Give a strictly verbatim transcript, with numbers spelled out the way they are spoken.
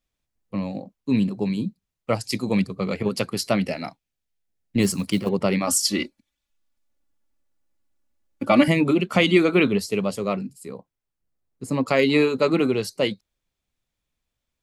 この海のゴミ、プラスチックゴミとかが漂着したみたいなニュースも聞いたことありますし、なんかあの辺ぐる、海流がぐるぐるしてる場所があるんですよ。でその海流がぐるぐるした